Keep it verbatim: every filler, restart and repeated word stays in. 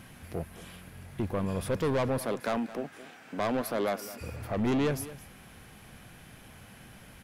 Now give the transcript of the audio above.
Y cuando nosotros vamos al campo, vamos a las familias,